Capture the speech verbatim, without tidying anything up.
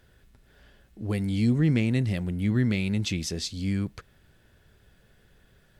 When you remain in him, when you remain in Jesus, you